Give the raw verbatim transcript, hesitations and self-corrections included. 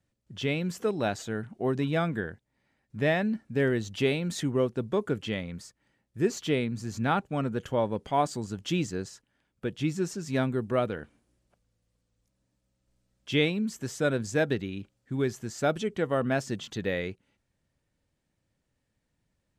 James the Lesser or the Younger. Then there is James who wrote the book of James. This James is not one of the twelve apostles of Jesus, but Jesus' younger brother. James, the son of Zebedee, who is the subject of our message today,